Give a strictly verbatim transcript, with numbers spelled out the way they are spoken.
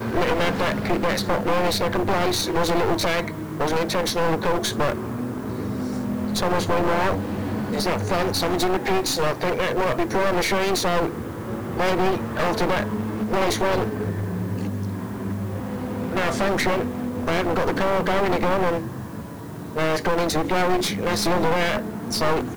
letting that, that keep that spot there in second place. It was a little tag, wasn't intentional of course, but Thomas meanwhile is up front, someone's in the pits, and I think that might be Prime Machine, so maybe after that race one malfunction, they haven't got the car going again, and now it's gone into the garage, and that's the end of that. So